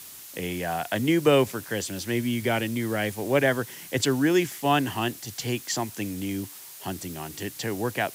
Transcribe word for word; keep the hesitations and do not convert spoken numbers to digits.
a uh, a new bow for Christmas. Maybe you got a new rifle, whatever. It's a really fun hunt to take something new hunting on, to, to work out